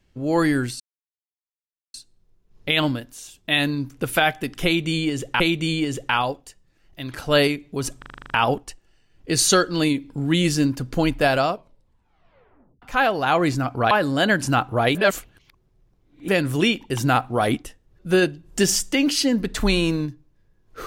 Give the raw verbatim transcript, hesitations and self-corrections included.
Warriors' ailments and the fact that K D is K D is out and Klay was out is certainly reason to point that up. Kyle Lowry's not right. Kawhi Leonard's not right. Van Vliet is not right. The distinction between